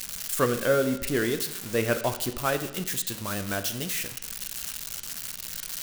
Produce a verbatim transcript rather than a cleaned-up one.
From an early period, they had occupied and interested my imagination.